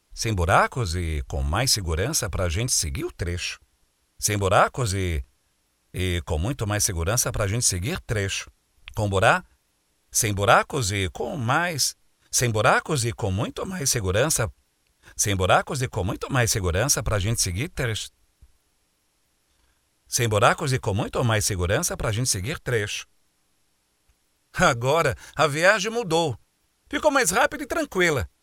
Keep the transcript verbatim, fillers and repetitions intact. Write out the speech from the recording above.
sem buracos e com mais segurança para a gente seguir o trecho. Sem buracos e, e com muito mais segurança para a gente seguir trecho. Com burá, sem buracos e com mais, sem buracos e com muito mais segurança, sem buracos e com muito mais segurança para a gente seguir trecho. Sem buracos e com muito mais segurança para a gente seguir trecho. Agora a viagem mudou. Ficou mais rápida e tranquila.